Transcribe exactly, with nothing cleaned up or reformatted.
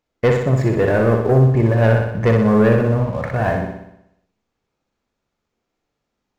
Es considerado un pilar del moderno Rai.